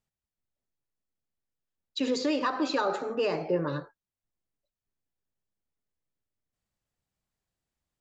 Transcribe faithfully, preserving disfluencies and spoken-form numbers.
就是所以它不需要充电，对吗？